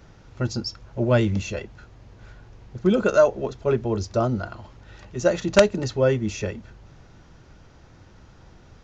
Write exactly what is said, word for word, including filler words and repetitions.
for instance, a wavy shape. If we look at that, what Polyboard has done now, it's actually taken this wavy shape